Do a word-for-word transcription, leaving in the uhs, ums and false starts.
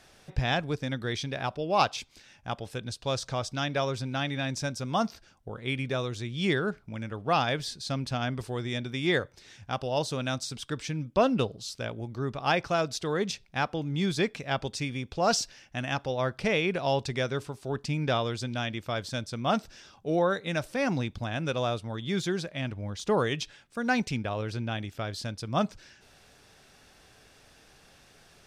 iPad with integration to Apple Watch. Apple Fitness Plus costs nine dollars and ninety-nine cents a month or eighty dollars a year when it arrives sometime before the end of the year. Apple also announced subscription bundles that will group iCloud storage, Apple Music, Apple T V Plus, and Apple Arcade all together for fourteen dollars and ninety-five cents a month, or in a family plan that allows more users and more storage for nineteen dollars and ninety-five cents a month.